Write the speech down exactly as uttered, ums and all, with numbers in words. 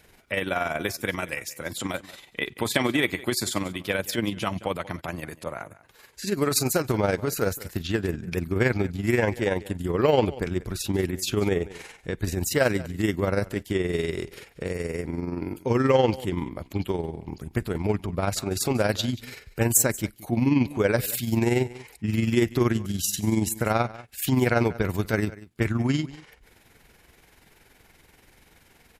è la, l'estrema destra. Insomma, eh, possiamo dire che queste sono dichiarazioni già un po' da campagna elettorale. Sì, sì, quello senz'altro, ma questa è la strategia del, del governo, di dire anche, anche di Hollande per le prossime elezioni eh, presidenziali, di dire guardate che eh, Hollande, che appunto, ripeto, è molto basso nei sondaggi, pensa che comunque alla fine gli elettori di sinistra finiranno per votare per lui,